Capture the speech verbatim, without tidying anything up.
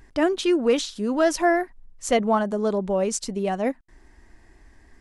"Don't you wish you was her?" said one of the little boys to the other.